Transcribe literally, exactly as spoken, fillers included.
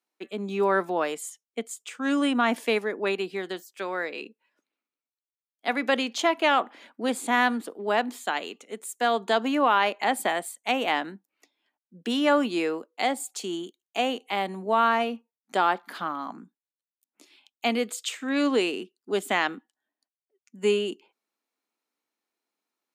in your voice. It's truly my favorite way to hear the story. Everybody, check out Wissam's website. It's spelled W I S S A M B O U S T A N Y dot com. And it's truly, Wissam, the